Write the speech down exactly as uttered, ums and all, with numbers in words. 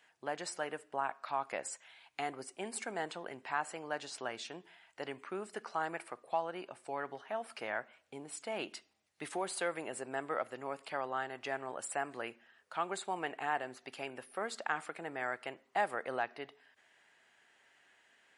Legislative Black Caucus and was instrumental in passing legislation that improved the climate for quality, affordable health care in the state. Before serving as a member of the North Carolina General Assembly, Congresswoman Adams became the first African American ever elected